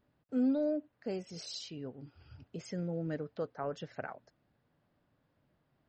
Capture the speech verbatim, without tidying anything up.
Nunca existiu esse número total de fraude.